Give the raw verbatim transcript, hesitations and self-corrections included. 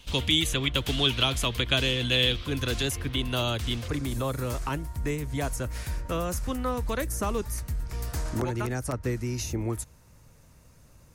Copiii se uită cu mult drag sau pe care le îndrăgesc din, din primii lor ani de viață. Spun corect? Salut! Bună dimineața, Teddy, și mulți